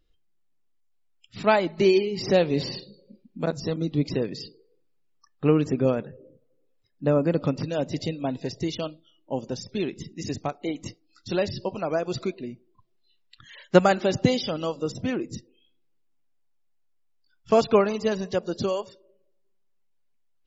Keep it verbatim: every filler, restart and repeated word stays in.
Friday service, but it's a midweek service. Glory to God. Then we're going to continue our teaching, manifestation of the Spirit. This is part eight. So let's open our Bibles quickly. The manifestation of the Spirit. First Corinthians in chapter twelve.